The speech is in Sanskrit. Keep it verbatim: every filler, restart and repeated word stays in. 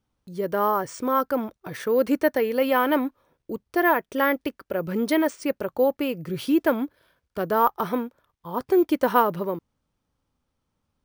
यदा अस्माकम् अशोधिततैलयानम् उत्तर अट्लाण्टिक्प्रभञ्जनस्य प्रकोपे गृहीतम् तदा अहम् आतङ्कितः अभवम्।